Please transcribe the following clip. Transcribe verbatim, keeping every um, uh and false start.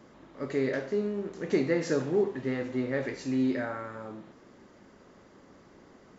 Okay, I think okay there is a road they have they have actually um